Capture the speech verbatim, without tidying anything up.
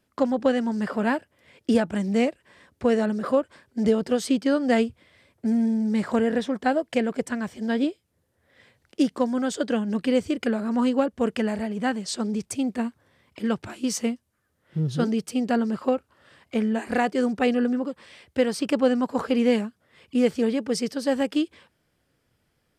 cómo podemos mejorar y aprender, pues a lo mejor de otros sitios donde hay mmm, mejores resultados, qué es lo que están haciendo allí. Y como nosotros, no quiere decir que lo hagamos igual, porque las realidades son distintas en los países, uh-huh. son distintas a lo mejor, en la ratio de un país no es lo mismo, que, pero sí que podemos coger ideas y decir, oye, pues si esto se hace aquí,